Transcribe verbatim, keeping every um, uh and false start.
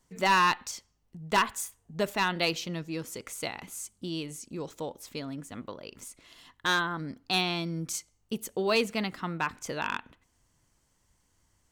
that that's the foundation of your success, is your thoughts, feelings, and beliefs. Um, and it's always going to come back to that.